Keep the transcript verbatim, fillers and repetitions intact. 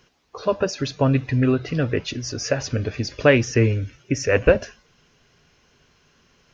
Klopas responded to Milutinovic's assessment of his play saying, He said that?